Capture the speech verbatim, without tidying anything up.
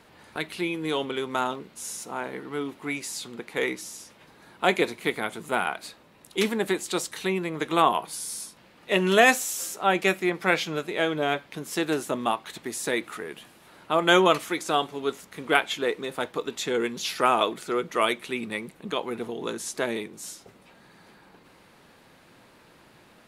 I clean the Ormolu mounts, I remove grease from the case. I get a kick out of that, even if it's just cleaning the glass. Unless I get the impression that the owner considers the muck to be sacred. Oh, no one, for example, would congratulate me if I put the Turin's shroud through a dry cleaning and got rid of all those stains.